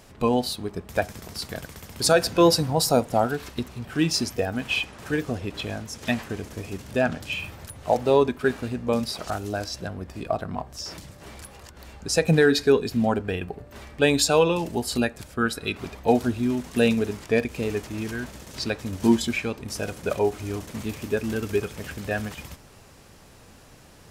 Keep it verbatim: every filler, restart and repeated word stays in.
Pulse with the tactical scatter. Besides pulsing hostile target, it increases damage, critical hit chance and critical hit damage, although the critical hit bonus are less than with the other mods. The secondary skill is more debatable. Playing solo, we'll select the first aid with overheal. Playing with a dedicated healer, selecting booster shot instead of the overheal can give you that little bit of extra damage.